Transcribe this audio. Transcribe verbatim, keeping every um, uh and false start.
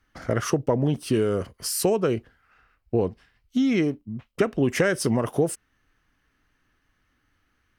хорошо помыть с содой, вот, и у тебя получается морковь.